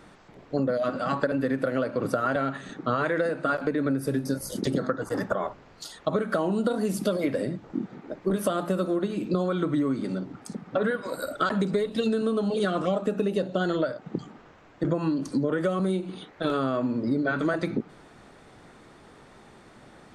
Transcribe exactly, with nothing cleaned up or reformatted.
ഉണ്ട്. അത്തരം ചരിത്രങ്ങളെ കുറിച്ച് ആരാ ആരുടെ താല്പര്യമനുസരിച്ച് സൃഷ്ടിക്കപ്പെട്ട ചരിത്രമാണ്. അപ്പൊ ഒരു കൗണ്ടർ ഹിസ്റ്ററിയുടെ ഒരു സാധ്യത കൂടി നോവലിൽ ഉപയോഗിക്കുന്നുണ്ട്. അവര് ആ ഡിബേറ്റിൽ നിന്ന് നമ്മൾ യാഥാർത്ഥ്യത്തിലേക്ക് എത്താനുള്ള, ഇപ്പം ഒറിഗാമി ഈ മാത്തമാറ്റിക്